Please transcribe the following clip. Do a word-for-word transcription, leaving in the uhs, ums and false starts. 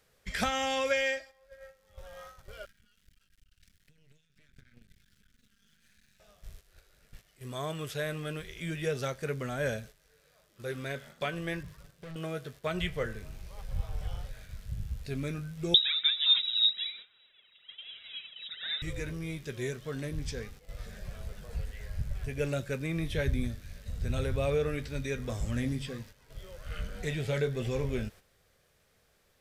खावे इमाम हुसैन मैनू इहो जिहा ज़ाकिर बनाया है भाई मैं पाँच मिनट पढ़ना हो तो पाँच ही पढ़ लें तो मैनू दो गर्मी तो ढेर पढ़ना ही नहीं चाहिए तो गल्लां करनी नहीं चाहिए तो नाले बावे इतने देर बहावना ही नहीं चाहिए ये जो साढ़े बजुर्ग हैं